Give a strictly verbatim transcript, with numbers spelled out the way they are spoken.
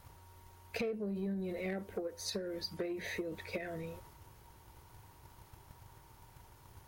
Cable Union Airport serves Bayfield County.